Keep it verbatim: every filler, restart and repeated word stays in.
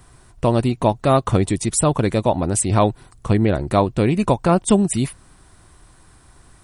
當一啲國家拒絕接收佢哋嘅國民嘅時候，佢未能夠對呢啲國家終止